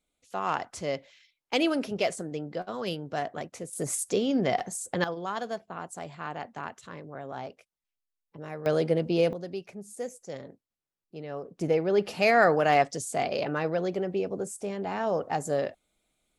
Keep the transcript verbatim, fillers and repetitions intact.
thought to, anyone can get something going, but like to sustain this. And a lot of the thoughts I had at that time were like, am I really going to be able to be consistent? You know, do they really care what I have to say? Am I really going to be able to stand out as a,